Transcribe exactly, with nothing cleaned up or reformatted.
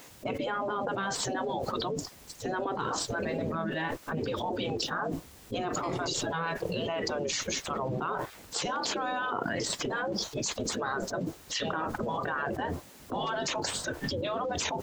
E bir yandan da ben sinema okudum. Sinema da aslında benim böyle hani bir hobimken yine profesyonelle dönüşmüş durumda. Tiyatroya eskiden hiç gitmezdim. Şimdi aklıma o geldi. Bu ara çok sık gidiyorum ve çok